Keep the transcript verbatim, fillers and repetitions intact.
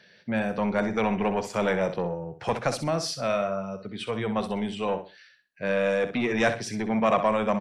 με τον καλύτερο τρόπο, θα έλεγα, το podcast μας. Το επεισόδιο μας, νομίζω, διάρκεισε λίγο παραπάνω, ήταν